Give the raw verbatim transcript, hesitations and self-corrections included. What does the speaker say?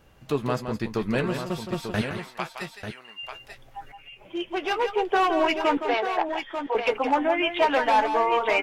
Puntitos más, puntitos menos. Hay un empate. Hay un empate. Sí, pues yo me siento muy contenta, porque como lo he dicho a lo largo de